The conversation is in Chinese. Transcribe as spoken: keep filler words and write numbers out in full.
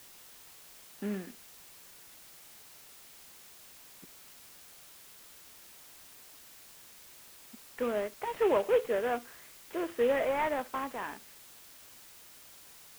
嗯对，但是我会觉得，就随着 A I 的发展，